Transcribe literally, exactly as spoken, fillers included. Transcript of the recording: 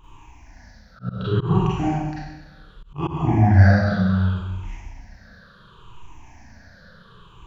Отрубку аккумулятора.